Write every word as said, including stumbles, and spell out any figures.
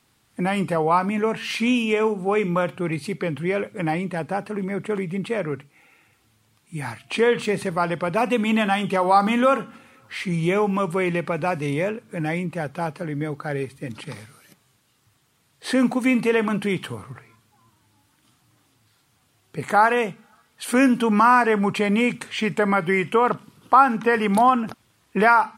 înaintea oamenilor și eu voi mărturisi pentru el înaintea Tatălui meu celui din ceruri. Iar cel ce se va lepăda de mine înaintea oamenilor, și eu mă voi lepăda de el înaintea Tatălui meu care este în ceruri. Sunt cuvintele Mântuitorului, pe care Sfântul Mare Mucenic și Tămăduitor Pantelimon le-a